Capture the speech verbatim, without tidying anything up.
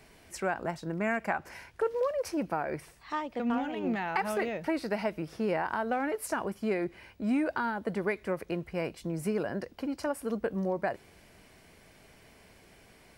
throughout Latin America. Good morning to you both. Hi, good, good morning, morning Mel. Absolute How are you? Pleasure to have you here. Uh, Lauren, let's start with you. You are the Director of N P H New Zealand. Can you tell us a little bit more about